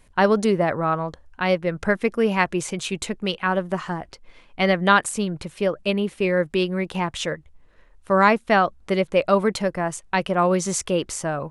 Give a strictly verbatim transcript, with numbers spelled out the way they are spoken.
I will do that, Ronald. I have been perfectly happy since you took me out of the hut, and have not seemed to feel any fear of being recaptured, for I felt that if they overtook us, I could always escape so.